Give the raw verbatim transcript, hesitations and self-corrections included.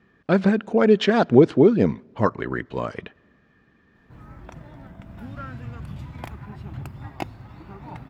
"I've had quite a chat with William," Hartley replied.